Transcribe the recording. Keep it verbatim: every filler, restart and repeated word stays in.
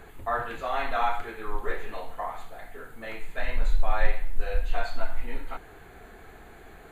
are designed after the original prospector, made famous by the Chestnut Canoe Company.